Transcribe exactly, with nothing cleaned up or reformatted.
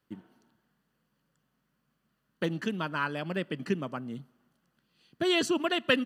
เป็นขึ้นมานานแล้วไม่ได้เป็นขึ้นมาวันนี้พระเยซูไม่ได้เป็น